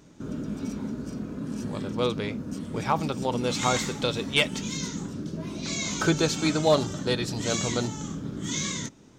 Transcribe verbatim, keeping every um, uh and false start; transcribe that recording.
Well, it will be. We haven't had one in this house that does it yet. Could this be the one, ladies and gentlemen?